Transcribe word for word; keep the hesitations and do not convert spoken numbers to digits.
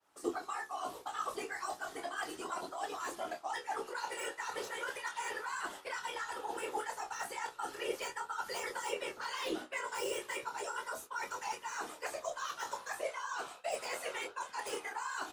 Super Marco, ang mga flavor outcome din naman, hindi umabot noon yung astronomical, pero grabe na yung damage na yun, tinaka-Elra! Kinakailangan umuwi muna sa base at mag-reset ng mga flavors na Emil Palay! Pero mahihintay pa kayo ng Smart Omega! Kasi kumakatok kasi na! May decimate pang katitira!